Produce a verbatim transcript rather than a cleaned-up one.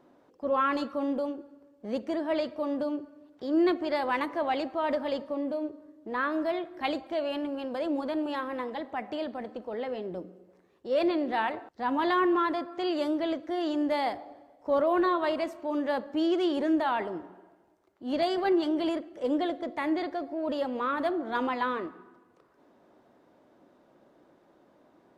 குர்ஆனை கொண்டும் திக்ருகளை கொண்டும் இன்ன பிற வணக்க வழிபாடுகளை கொண்டும் நாங்கள் கழிக்க வேண்டும் என்பதை முதன்மையாக நாங்கள் பட்டியல் படுத்தி கொள்ள வேண்டும். ஏனென்றால் ரமலான் மாதத்தில் எங்களுக்கு இந்த கொரோனா வைரஸ் போன்ற பீதி இருந்தாலும் இறைவன் எங்களுக்கு எங்களுக்கு தந்திருக்கக்கூடிய மாதம் ரமலான்.